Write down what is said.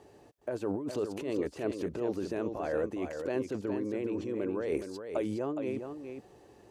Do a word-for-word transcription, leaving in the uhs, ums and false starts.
As a ruthless king attempts to build his empire at the expense of the remaining human race, a young ape